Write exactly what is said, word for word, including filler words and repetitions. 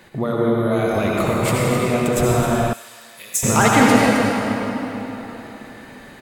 where we were at, like, culturally at the time. It's not I can